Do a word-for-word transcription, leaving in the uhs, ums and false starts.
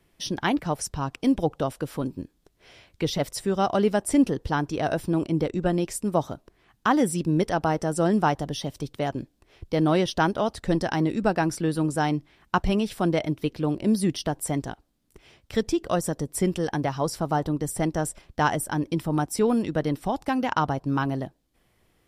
Einkaufspark in Bruckdorf gefunden. Geschäftsführer Oliver Zintel plant die Eröffnung in der übernächsten Woche. Alle sieben Mitarbeiter sollen weiter beschäftigt werden. Der neue Standort könnte eine Übergangslösung sein, abhängig von der Entwicklung im Südstadtcenter. Kritik äußerte Zintel an der Hausverwaltung des Centers, da es an Informationen über den Fortgang der Arbeiten mangele.